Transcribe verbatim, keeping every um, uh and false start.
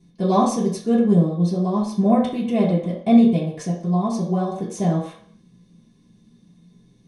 The loss of its goodwill was a loss more to be dreaded than anything except the loss of wealth itself.